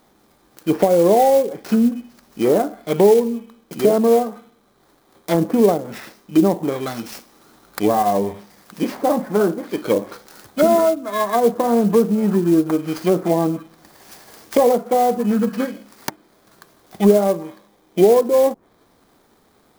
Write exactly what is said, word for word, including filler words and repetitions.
You fire all, a key, yeah, a bone, a yeah. camera, and two lens, binocular lens. Wow, this sounds very difficult. No, no, I find pretty easy with this first one. So let's start immediately. We have Waldo.